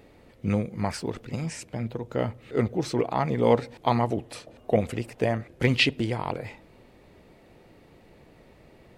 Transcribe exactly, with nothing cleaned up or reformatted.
Nu m-a surprins pentru că în cursul anilor am avut conflicte principiale